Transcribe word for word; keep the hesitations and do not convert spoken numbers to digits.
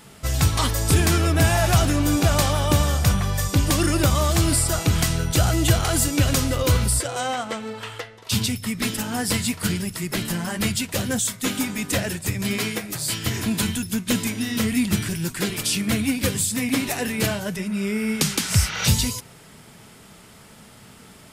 Attığım her adımda burada olsa, cancağızım yanımda olsa, çiçek gibi tazecik, kıymetli bir tanecik, ana sütü gibi tertemiz. Dudu dudu dilleri lıkır lıkır içmeli, gözleri derya deniz. Çiçek